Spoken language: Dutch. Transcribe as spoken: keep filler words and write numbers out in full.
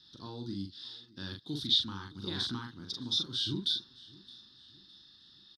Al die uh, koffiesmaak met ja. alle smaken, het is allemaal zo zoet.